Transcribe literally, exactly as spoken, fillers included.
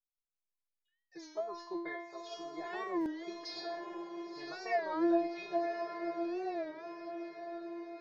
È stata scoperta sugli Harold Peaks nella terra della regina di